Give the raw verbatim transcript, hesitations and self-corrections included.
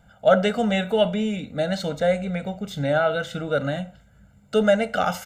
और देखो मेरे को अभी मैंने सोचा है कि मेरे को कुछ नया अगर शुरू करना है तो मैंने काफ़ी